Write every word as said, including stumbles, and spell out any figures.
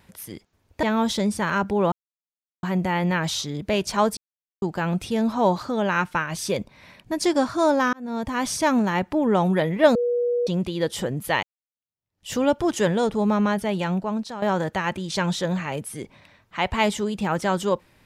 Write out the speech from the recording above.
子。将要生下阿波罗和戴安娜时，被超级金刚天后赫拉发现。那这个赫拉呢，她向来不容忍任何情敌的存在，除了不准勒托妈妈在阳光照耀的大地上生孩子，还派出一条叫做